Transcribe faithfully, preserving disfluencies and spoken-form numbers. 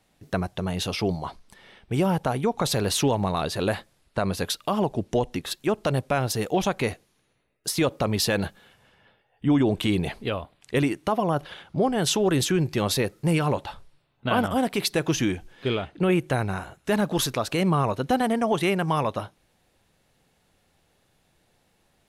käsittämättömän iso summa. Me jaetaan jokaiselle suomalaiselle tämmöiseksi alkupotiksi, jotta ne pääsee osakesijoittamisen jujuun kiinni. Joo. Eli tavallaan monen suurin synti on se, että ne ei aloita. Aina, aina keksitään joku syy. Kyllä. No ei tänään. Tänään kurssit laskee, en mä aloita. Tänään ne nousi, ei mä aloita.